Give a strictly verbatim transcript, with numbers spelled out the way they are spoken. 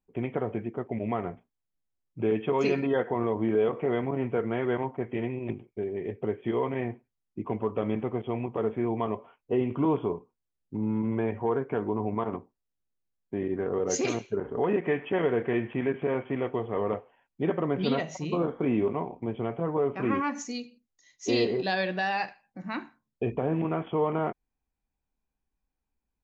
tienen características como humanas. De hecho, hoy en Sí, día con los videos que vemos en internet, vemos que tienen eh, expresiones y comportamientos que son muy parecidos a humanos, e incluso mm, mejores que algunos humanos. Sí, la verdad que me sí, interesa. Oye, qué chévere que en Chile sea así la cosa, ¿verdad? Mira, pero mira, mencionaste algo del sí. frío, ¿no? Mencionaste algo del frío. Ajá, sí. Sí, Eh, la verdad, ajá. ¿Estás en una zona